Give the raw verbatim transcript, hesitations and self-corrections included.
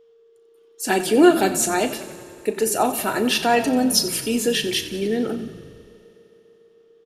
Seit jüngerer Zeit gibt es auch Veranstaltungen zu friesischen Spielen und